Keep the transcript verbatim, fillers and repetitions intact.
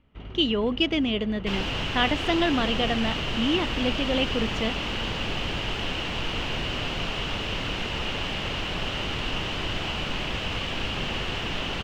ക്ക് യോഗ്യത നേടുന്നതിന് തടസ്സങ്ങൾ മറികടന്ന ഈ അത്ലറ്റുകളെക്കുറിച്ച്